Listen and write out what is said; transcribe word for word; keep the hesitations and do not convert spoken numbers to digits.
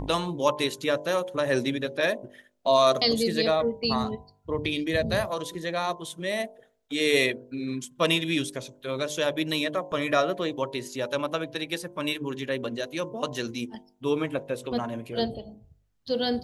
एकदम बहुत टेस्टी आता है और थोड़ा हेल्दी भी रहता है। और उसकी जगह हाँ प्रोटीन भी रहता है, और उसकी जगह आप उसमें ये पनीर भी यूज कर सकते हो। अगर सोयाबीन नहीं है तो आप पनीर डाल दो तो ये बहुत टेस्टी आता है। मतलब एक तरीके से पनीर भुर्जी टाइप बन जाती है और बहुत जल्दी, दो मिनट लगता है इसको बनाने में केवल। तुरंत